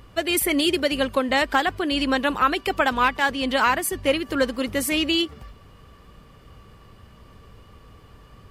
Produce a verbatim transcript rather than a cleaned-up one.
சர்வதேச நீதிபதிகள் கொண்ட கலப்பு நீதிமன்றம் அமைக்கப்பட மாட்டாது என்று அரசு தெரிவித்துள்ளது குறித்த செய்தி.